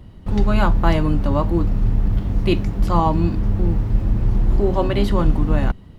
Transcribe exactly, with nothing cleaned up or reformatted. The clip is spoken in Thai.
กูก็อยากไปมึงแต่ว่ากูติดซ้อมกูครูเขาไม่ได้ชวนกูด้วยอะ